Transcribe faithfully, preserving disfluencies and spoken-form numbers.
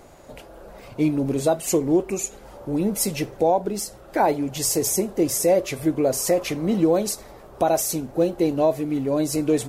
Em números absolutos, o índice de pobres caiu de sessenta e sete vírgula sete milhões para cinquenta e nove milhões em dois mil e